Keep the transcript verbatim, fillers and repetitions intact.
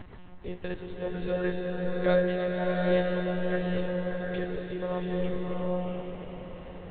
Entre sus profesores, cada día que estimaba mucho.